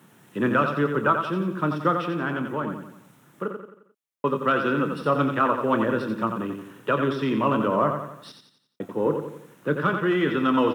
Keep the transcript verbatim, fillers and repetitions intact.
in industrial production, construction, and employment. But for the president of the Southern California Edison Company, W C Mullendorf, I quote, "The country is in the most